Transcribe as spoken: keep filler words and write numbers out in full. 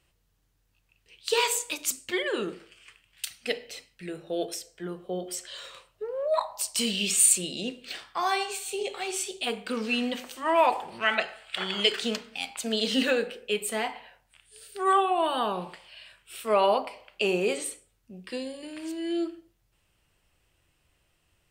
Yes, it's blue. Good. Blue horse, blue horse. What do you see? I see, I see a green frog. Rabbit looking at me. Look, it's a frog. Frog is good.